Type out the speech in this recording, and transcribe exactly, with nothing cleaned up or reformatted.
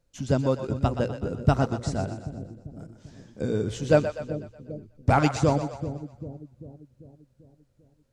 sous un mode paradoxal. Euh, sous un, par exemple,